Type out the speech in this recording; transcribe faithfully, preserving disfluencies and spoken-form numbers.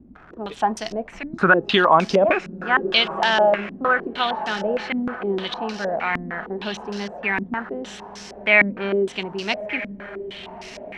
Sunset Mixer. So that's here on campus? Yeah, it's um, Fullerton College Foundation and the Chamber are, are hosting this here on campus. There is going to be Mexican